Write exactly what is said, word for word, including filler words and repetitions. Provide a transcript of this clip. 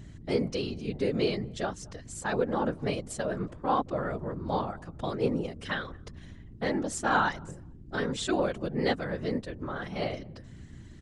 Indeed, you do me injustice. I would not have made so improper a remark upon any account, and besides, I am sure it would never have entered my head.